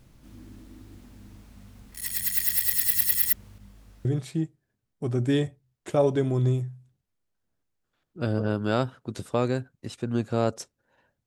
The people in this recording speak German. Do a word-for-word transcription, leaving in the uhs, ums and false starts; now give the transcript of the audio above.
Da Vinci oder D. Claude Monet? Ähm, ja, gute Frage. Ich bin mir gerade